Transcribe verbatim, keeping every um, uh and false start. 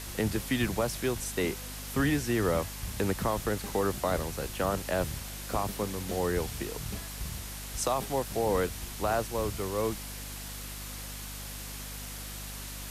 and defeated Westfield State three to zero in the conference quarterfinals at John F. Coughlin Memorial Field. Sophomore forward Laszlo Dorogi